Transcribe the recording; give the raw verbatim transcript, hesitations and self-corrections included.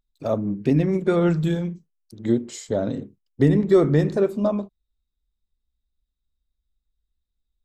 Ya benim gördüğüm güç yani benim gö benim tarafından